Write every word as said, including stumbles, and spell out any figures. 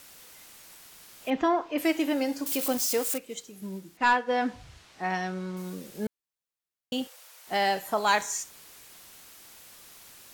Então, efetivamente, o que aconteceu foi que eu estive medicada, um, não consegui uh, falar-se